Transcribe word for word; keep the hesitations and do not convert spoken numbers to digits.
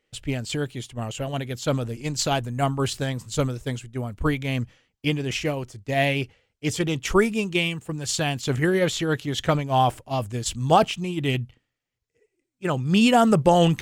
S P N Syracuse tomorrow, so I want to get some of the inside the numbers things and some of the things we do on pregame into the show today. It's an intriguing game from the sense of here you have Syracuse coming off of this much-needed, you know, meat on the bone